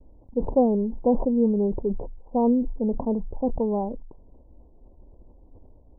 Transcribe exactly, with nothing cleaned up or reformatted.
The crane, thus illuminated, shone in a kind of purple light.